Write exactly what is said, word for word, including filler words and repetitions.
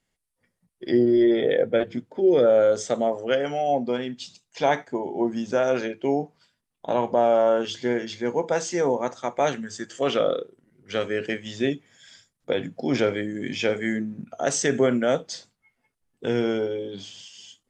Et bah, du coup, euh, ça m'a vraiment donné une petite claque au, au visage et tout. Alors, bah, je l'ai, je l'ai repassé au rattrapage, mais cette fois, j'a- j'avais révisé. Bah, du coup, j'avais eu, j'avais eu une assez bonne note. Euh,